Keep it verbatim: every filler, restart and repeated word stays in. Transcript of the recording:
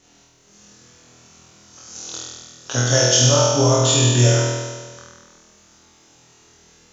какая цена у акций сбера